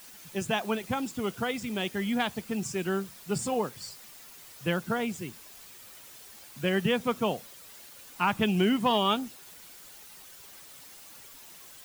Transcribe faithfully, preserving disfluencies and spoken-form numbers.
is that when it comes to a crazy maker, you have to consider the source. They're crazy. They're difficult. I can move on.